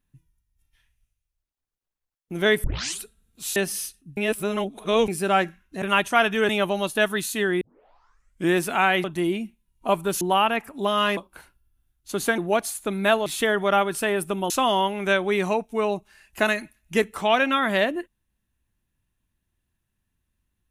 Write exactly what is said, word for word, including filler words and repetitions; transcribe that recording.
The very first is things that I and I try to do in of almost every series is I D of the melodic line. So saying what's the melody shared, what I would say is the song that we hope will kind of get caught in our head